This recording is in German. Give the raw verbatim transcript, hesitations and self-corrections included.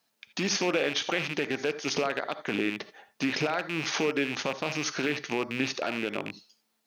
Dies wurde entsprechend der Gesetzeslage abgelehnt, die Klagen vor dem Verfassungsgericht wurden nicht angenommen.